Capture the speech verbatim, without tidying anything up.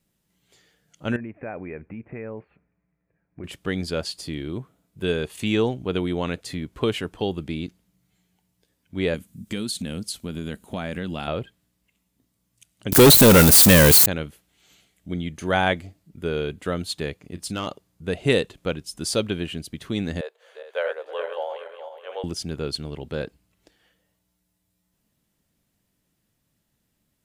Underneath that, we have details, which brings us to the feel, whether we want it to push or pull the beat. We have ghost notes, whether they're quiet or loud. A ghost note on a snare is kind of when you drag the drumstick, it's not the hit, but it's the subdivisions between the hit that are at a low volume, and we'll listen to those in a little bit.